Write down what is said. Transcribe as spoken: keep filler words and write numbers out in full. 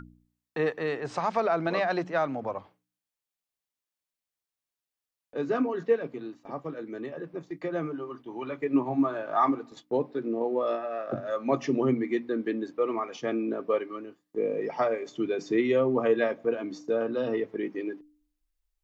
الصحافة الألمانية قالت إيه على المباراة؟ زي ما قلت لك الصحافة الألمانية قالت نفس الكلام اللي قلته لك، إن هم عملت سبوت إن هو ماتش مهم جدا بالنسبة لهم علشان بايرن ميونخ يحقق السداسية، وهيلاعب فرقة مش سهلة، هي فرقة